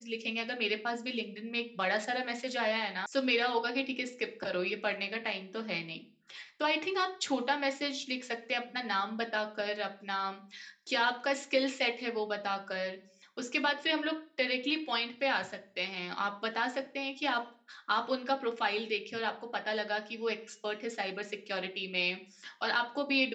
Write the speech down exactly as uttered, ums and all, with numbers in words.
लिखेंगे। अगर मेरे पास भी लिंक्डइन में एक बड़ा सारा मैसेज आया है ना, तो मेरा होगा कि ठीक है स्किप करो, ये पढ़ने का टाइम तो है नहीं। तो आई थिंक आप छोटा मैसेज लिख सकते हैं, अपना नाम बताकर, अपना क्या आपका स्किल सेट है वो बताकर। उसके बाद फिर हम लोग डायरेक्टली पॉइंट पे आ सकते हैं। आप बता सकते हैं कि आप आप उनका प्रोफाइल देखे और आपको पता लगा कि वो एक्सपर्ट है साइबर सिक्योरिटी में, और आपको भी ये